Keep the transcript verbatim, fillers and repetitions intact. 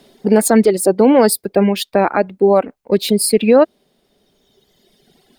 На самом деле задумалась, потому что отбор очень серьё